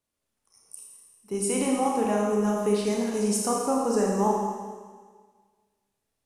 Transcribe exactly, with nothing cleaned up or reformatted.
Des éléments de l'armée norvégienne résistent encore aux Allemands.